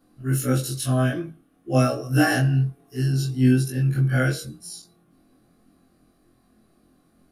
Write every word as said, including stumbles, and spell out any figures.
refers to time, while then is used in comparisons.